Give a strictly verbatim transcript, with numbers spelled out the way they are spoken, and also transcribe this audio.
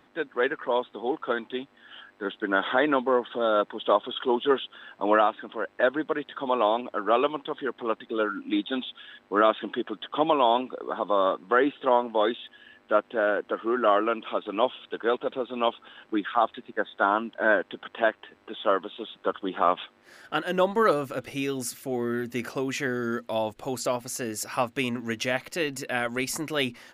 Right across the whole county, there's been a high number of uh, post office closures, and we're asking for everybody to come along, irrelevant of your political allegiance. We're asking people to come along, have a very strong voice that uh, that rural Ireland has enough, the Gaeltacht has enough. We have to take a stand uh, to protect the services that we have. And a number of appeals for the closure of post offices have been rejected uh, recently